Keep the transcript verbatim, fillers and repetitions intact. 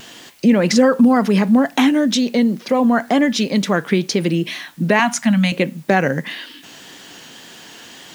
you know, exert more, if we have more energy and throw more energy into our creativity, that's going to make it better.